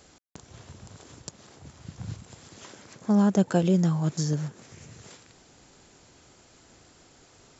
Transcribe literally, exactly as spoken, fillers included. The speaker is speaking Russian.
лада калина отзывы